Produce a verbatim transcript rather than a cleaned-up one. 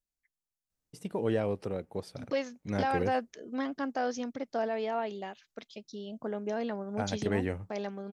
¿Místico o ya otra cosa? Pues Nada la que ver. verdad me ha encantado siempre toda la vida bailar, porque aquí en Colombia bailamos Ah, qué muchísimo, bello. bailamos